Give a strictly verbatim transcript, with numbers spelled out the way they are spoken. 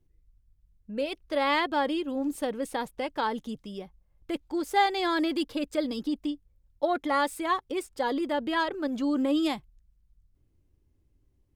में त्रै बारी रूम सर्विस आस्तै काल कीती ऐ, ते कुसै ने औने दी खेचल नेईं कीती! होटलै आसेआ इस चाल्ली दा ब्यहार मंजूर नेईं ऐ।